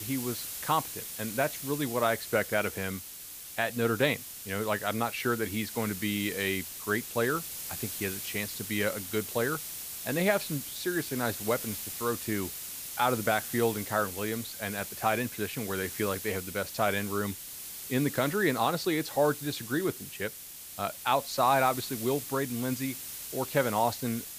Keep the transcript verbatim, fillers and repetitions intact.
he was competent. And that's really what I expect out of him at Notre Dame. You know, like, I'm not sure that he's going to be a great player. I think he has a chance to be a, a good player. And they have some seriously nice weapons to throw to out of the backfield in Kyren Williams and at the tight end position, where they feel like they have the best tight end room in the country. And honestly, it's hard to disagree with them, Chip. Uh, outside, obviously, will Braden Lindsey or Kevin Austin